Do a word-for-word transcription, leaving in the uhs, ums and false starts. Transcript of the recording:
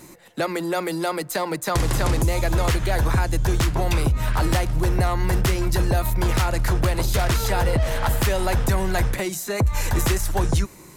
Love me, love me, love me, tell me, tell me, tell me 내가 너를 갈고 하대 do you want me? I like when I'm in danger, love me harder when I shot it, shot it I feel like don't like basic, is this what you